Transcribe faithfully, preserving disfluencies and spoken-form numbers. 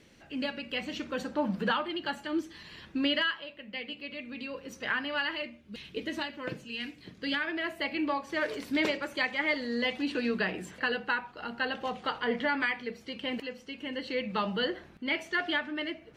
India पे कैसे ship कर सकते हो विदाउट एनी कस्टम्स, मेरा एक डेडिकेटेड वीडियो इस पे आने वाला है। इतने सारे प्रोडक्ट्स लिए हैं। तो यहाँ पे मेरा सेकंड बॉक्स है और इसमें मेरे पास क्या क्या है let me show you guys. Colour pop colour pop का अल्ट्रा मैट लिपस्टिक है, लिपस्टिक है in the shade bumble. Next up यहाँ पे मैंने